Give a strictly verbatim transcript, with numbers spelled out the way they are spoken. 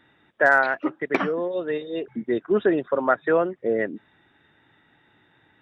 Esta, este periodo de, de cruce de información eh,